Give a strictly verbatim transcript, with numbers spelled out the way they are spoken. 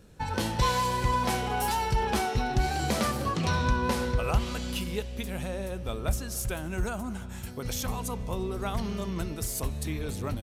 Along the quay at Peterhead, the lasses stand around, with the shawls all pulled around them and the salt tears running.